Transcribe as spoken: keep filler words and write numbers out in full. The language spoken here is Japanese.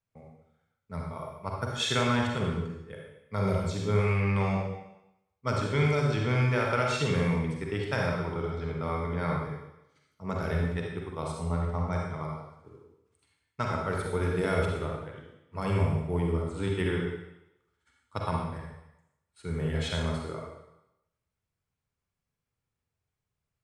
なんか全く知らない人に向けて、なんなら自分の、ま、自分が自分で新しい面を見つけていきたいなってことで始めた番組なので、あんま誰向けっていうことはそんなに考えてなかったんですけど、なんかやっぱりそこで出会う人だったり、ま、今も交流が続いている方もね、数名いらっしゃいますが、